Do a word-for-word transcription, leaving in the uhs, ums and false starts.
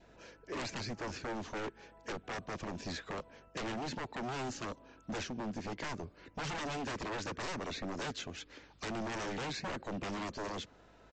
Esta situación fue el Papa Francisco en el mismo comienzo de su pontificado, no solamente a través de palabras, sino de hechos. Animó a la Iglesia, acompañó a todas las